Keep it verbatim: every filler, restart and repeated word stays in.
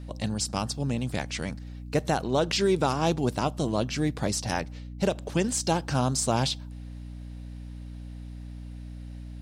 and responsible manufacturing. Get that luxury vibe without the luxury price tag. Hit up quince dot com slash